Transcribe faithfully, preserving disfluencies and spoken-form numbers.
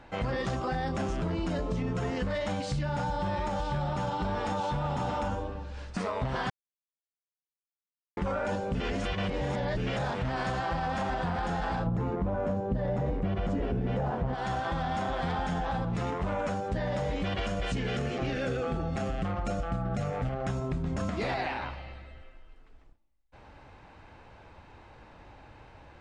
Pleasure, gladness, and jubilation. So happy birthday, yeah, happy birthday to you. Happy birthday to you. Yeah.